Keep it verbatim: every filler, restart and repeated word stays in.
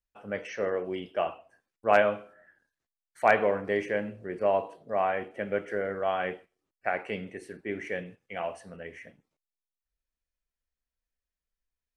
to make sure we got right fiber orientation result, right temperature, right packing distribution in our simulation.